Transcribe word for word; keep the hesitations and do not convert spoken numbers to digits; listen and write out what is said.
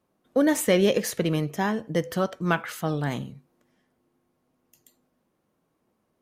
Una serie experimental de Todd McFarlane.